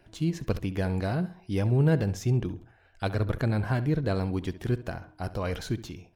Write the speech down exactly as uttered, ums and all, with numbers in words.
suci seperti Gangga, Yamuna, dan Sindhu agar berkenan hadir dalam wujud tirta atau air suci.